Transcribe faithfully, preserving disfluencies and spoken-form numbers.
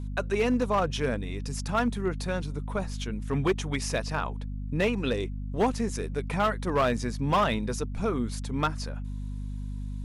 At the end of our journey, it is time to return to the question from which we set out, namely, what is it that characterizes mind as opposed to matter?